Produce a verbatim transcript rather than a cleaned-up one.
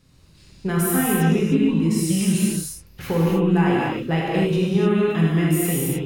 na science wey people dey use for real life like engineering and medicine.